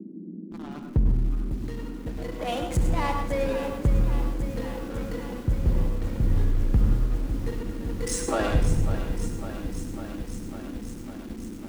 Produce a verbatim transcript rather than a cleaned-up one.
Thanks, Patrick. Slay, slay, slay, slay, slay, slay, slay.